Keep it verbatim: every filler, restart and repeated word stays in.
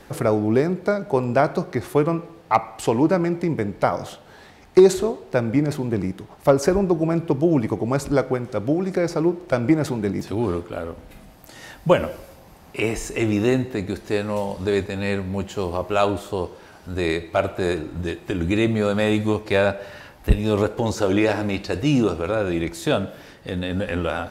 fraudulenta con datos que fueron absolutamente inventados. Eso también es un delito. Falsear un documento público, como es la cuenta pública de salud, también es un delito. Seguro, claro. Bueno, es evidente que usted no debe tener muchos aplausos de parte de, de, del gremio de médicos que ha tenido responsabilidades administrativas, ¿verdad?, de dirección en, en, en la